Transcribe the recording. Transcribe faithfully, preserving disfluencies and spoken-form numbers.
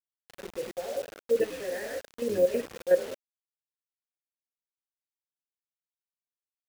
Coneixeràs quin no és, però